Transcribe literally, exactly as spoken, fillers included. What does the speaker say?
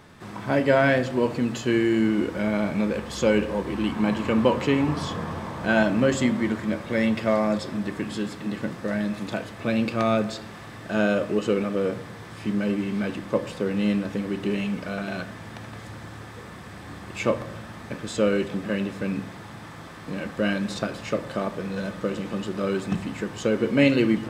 Hi guys, welcome to uh, another episode of Elite Magic Unboxings. Uh, mostly we'll be looking at playing cards and differences in different brands and types of playing cards. Uh, also another few maybe Magic props thrown in. I think we'll be doing uh, a shop episode comparing different you know, brands, types of shop carp and the pros and cons of those in the future episode. But mainly we